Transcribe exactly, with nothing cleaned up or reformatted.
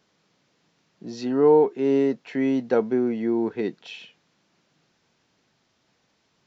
zero A three W U H